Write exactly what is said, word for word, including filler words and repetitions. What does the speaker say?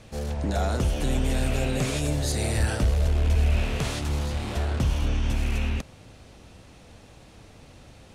Nothing ever leaves here.